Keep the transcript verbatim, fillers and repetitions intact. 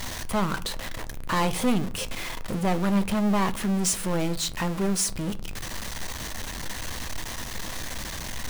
thought. I think that when I come back from this voyage, I will speak.